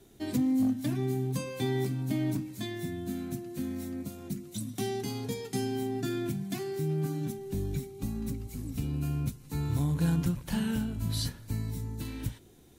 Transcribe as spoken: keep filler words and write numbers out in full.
Morgando House